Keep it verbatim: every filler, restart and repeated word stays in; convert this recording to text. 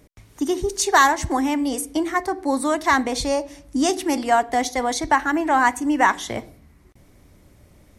دیگه هیچی براش مهم نیست. این حتی بزرگ هم بشه، یک میلیارد داشته باشه، به همین راحتی میبخشه.